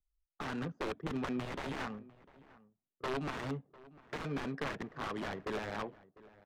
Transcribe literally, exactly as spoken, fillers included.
อ่านหนังสือพิมพ์วันนี้หรือยังรู้ไหมเรื่องนั้นเกิดเป็นข่าวใหญ่ไปแล้ว